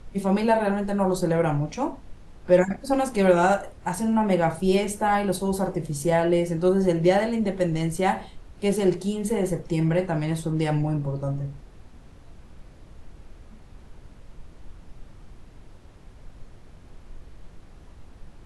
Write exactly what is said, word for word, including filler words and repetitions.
Mi familia realmente no lo celebra mucho, pero hay personas que, ¿verdad?, hacen una mega fiesta y los fuegos artificiales. Entonces, el Día de la Independencia, que es el quince de septiembre, también es un día muy importante.